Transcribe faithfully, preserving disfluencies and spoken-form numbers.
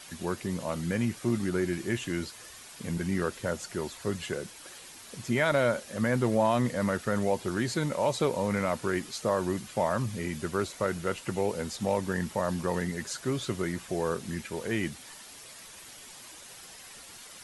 working on many food-related issues in the New York Catskills Foodshed. Tiana, Amanda Wong, and my friend Walter Reeson also own and operate Star Root Farm, a diversified vegetable and small grain farm growing exclusively for mutual aid.